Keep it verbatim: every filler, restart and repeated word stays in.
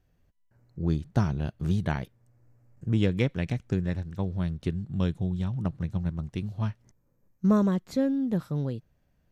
Quỷ tà là vĩ đại. Bây giờ ghép lại các từ này thành câu hoàn chỉnh. Mời cô giáo đọc lại câu này bằng tiếng Hoa. Mama 真的很伟大.